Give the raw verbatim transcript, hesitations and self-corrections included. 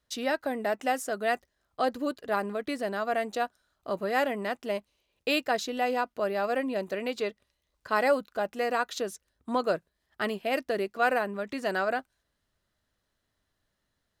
शिया खंडांतल्या सगळ्यांत अदभूत रानवटी जनावरांच्या अभयारण्यांतलें एक आशिल्ल्या ह्या पर्यावरण यंत्रणेचेर खाऱ्या उदकांतले राक्षस मगर आनी हेर तरेकवार रानवटी जनावरां